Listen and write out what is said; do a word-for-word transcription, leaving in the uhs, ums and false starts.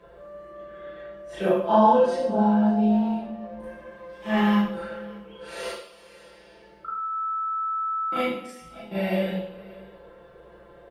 through all the body, up, exhale.